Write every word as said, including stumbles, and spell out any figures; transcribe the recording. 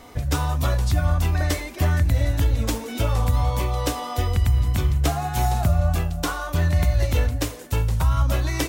I'm a Jamaican in New York. Oh, I'm an alien. I'm a